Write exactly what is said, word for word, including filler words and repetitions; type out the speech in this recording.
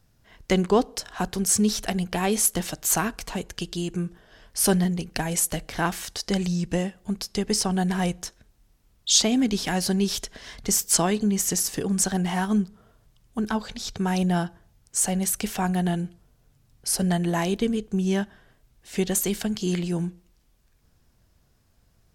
Denn Gott hat uns nicht einen Geist der Verzagtheit gegeben, sondern den Geist der Kraft, der Liebe und der Besonnenheit. Schäme dich also nicht des Zeugnisses für unseren Herrn und auch nicht meiner, seines Gefangenen, sondern leide mit mir für das Evangelium.